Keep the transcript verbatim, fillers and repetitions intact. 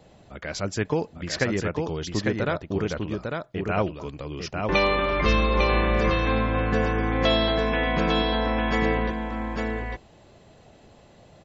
Azaltzeko Bizkaia Irratiko estudioetara urreratu da, eta hau kontatu duzu.